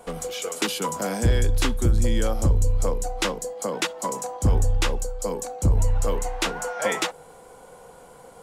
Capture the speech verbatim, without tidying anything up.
Uh, for sure, for sure. I had to cause he a ho, ho, ho, ho, ho, ho, ho, ho, ho, ho, ho.